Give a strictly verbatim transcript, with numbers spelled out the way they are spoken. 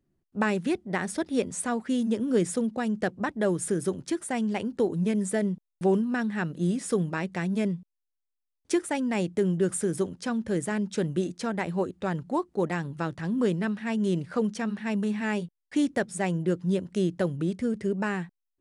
Bài viết đã xuất hiện sau khi những người xung quanh Tập bắt đầu sử dụng chức danh lãnh tụ nhân dân, vốn mang hàm ý sùng bái cá nhân. Chức danh này từng được sử dụng trong thời gian chuẩn bị cho Đại hội Toàn quốc của Đảng vào tháng mười năm hai nghìn không trăm hai mươi hai, khi Tập giành được nhiệm kỳ Tổng Bí thư thứ ba.